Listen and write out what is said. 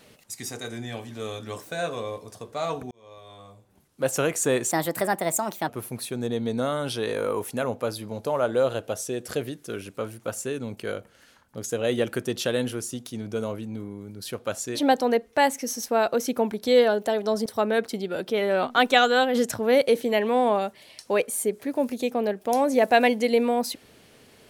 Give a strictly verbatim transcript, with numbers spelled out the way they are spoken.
Est-ce que ça t'a donné envie de, de le refaire euh, autre part ou, euh... bah, c'est vrai que c'est, c'est un jeu très intéressant qui fait un peu fonctionner les méninges et euh, au final on passe du bon temps. Là, l'heure est passée très vite, j'ai pas vu passer, donc, euh, donc c'est vrai, il y a le côté challenge aussi qui nous donne envie de nous, nous surpasser. Je m'attendais pas à ce que ce soit aussi compliqué. Euh, t'arrives dans une trois meubles, tu dis bah, ok, euh, un quart d'heure et j'ai trouvé. Et finalement, euh, ouais, c'est plus compliqué qu'on ne le pense. Il y a pas mal d'éléments. Su-